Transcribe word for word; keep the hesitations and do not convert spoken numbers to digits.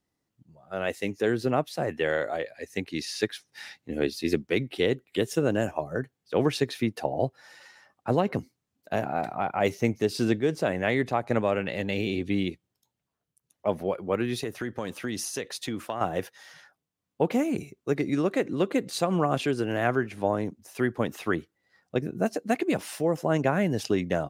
And I think there's an upside there. I, I think he's six, you know, he's, he's a big kid, gets to the net hard. He's over six feet tall. I like him. I, I, I think this is a good sign. Now you're talking about an N A A V of what, what did you say? three point three six two five. Okay. Look at you look at, look at some rosters at an average volume, three point three. Like that's, that could be a fourth line guy in this league now.